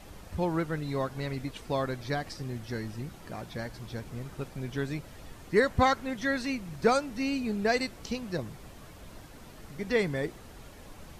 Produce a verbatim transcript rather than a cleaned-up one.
Pearl River, New York. Miami Beach, Florida. Jackson, New Jersey. God, Jackson checking in. Clifton, New Jersey. Deer Park, New Jersey. Dundee, United Kingdom. Good day, mate.